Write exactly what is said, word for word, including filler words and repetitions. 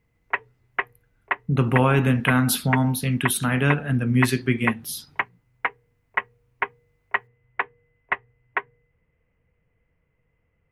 The boy then transforms into Snyder and the music begins.